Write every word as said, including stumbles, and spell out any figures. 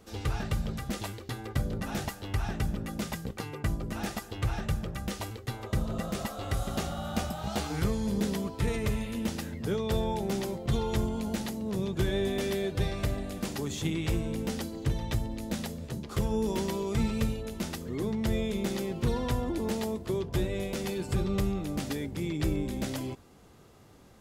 रूठे दिलों को दे दे खुशी, खोई उम्मीदों को दे जिंदगी।